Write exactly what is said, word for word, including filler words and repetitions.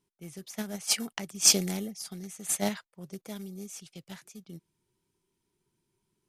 Des observations additionnelles sont nécessaires pour déterminer s'il fait partie d'une